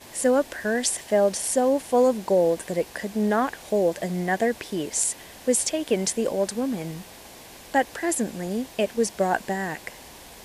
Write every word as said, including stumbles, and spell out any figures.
So a purse filled so full of gold that it could not hold another piece was taken to the old woman, but presently it was brought back.